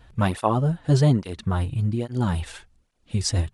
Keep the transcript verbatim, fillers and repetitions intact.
"My father has ended my Indian life," he said.